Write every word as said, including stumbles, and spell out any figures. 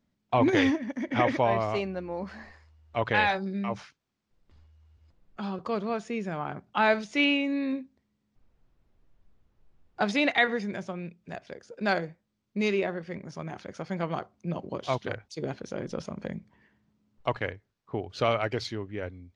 Okay. How far? I've seen them all. Okay. Um, How f- oh God, what season am I? I've seen. I've seen everything that's on Netflix. No, nearly everything that's on Netflix. I think I've like not watched okay. like, two episodes or something. Okay, cool. So I guess you're yeah